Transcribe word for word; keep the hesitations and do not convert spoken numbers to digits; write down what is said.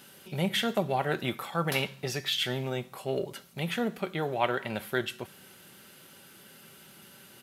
Make sure the water that you carbonate is extremely cold. Make sure to put your water in the fridge before